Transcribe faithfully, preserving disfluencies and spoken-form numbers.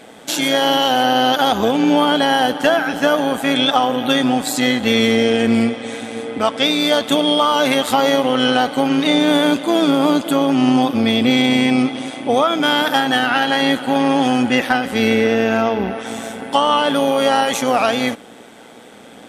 أشياءهم ولا تعثوا في الأرض مفسدين بقية الله خير لكم إن كنتم مؤمنين وما أنا عليكم بحفيظ. قالوا يا شعيب